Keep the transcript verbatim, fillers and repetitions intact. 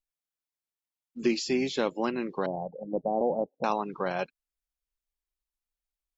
The Siege of Leningrad and the Battle of Stalingrad.